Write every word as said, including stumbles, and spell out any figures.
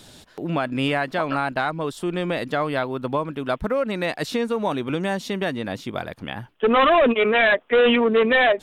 ဥမာနေရာကြောင့်လားဒါမှမဟုတ်ဆွေးနွေးမဲ့အကြောင်းအရာကိုသဘောမတူလားဖရိုးအနေနဲ့အရှင်းဆုံးပေါ့လေဘယ်လိုများရှင်းပြနေတာရှိပါလဲခင်ဗျာကျွန်တော်တို့အနေနဲ့ ကေ ယူ အနေနဲ့